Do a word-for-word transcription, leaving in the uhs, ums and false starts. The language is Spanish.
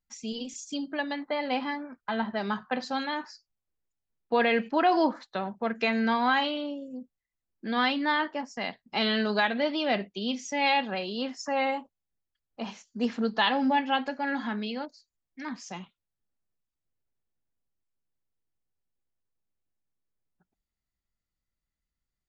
sí simplemente alejan a las demás personas por el puro gusto, porque no hay, no hay nada que hacer. En lugar de divertirse, reírse, es disfrutar un buen rato con los amigos, no sé.